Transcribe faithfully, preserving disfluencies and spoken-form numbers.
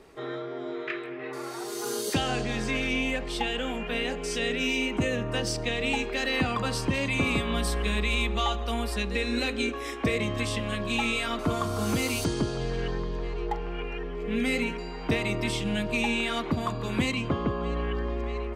कागजी अक्षरों पे अक्सरी दिल तस्करी करे और बस तेरी मस्करी बातों से दिल लगी तेरी तृष्णगी आंखों को मेरी मेरी तेरी तृष्णगी आंखों को मेरी